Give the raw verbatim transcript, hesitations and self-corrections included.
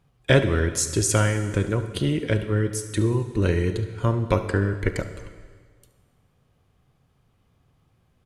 Edwards designed the Noke-Edwards dual-blade humbucker pickup.